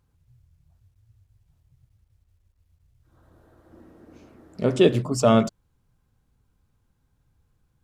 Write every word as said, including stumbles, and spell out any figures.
Ok, du coup, ça a un